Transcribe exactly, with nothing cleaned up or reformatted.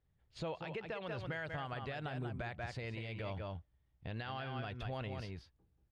So, so I get done I get with this marathon. marathon. My dad and I moved back, back to San Diego, Diego and now, now I'm in my twenties.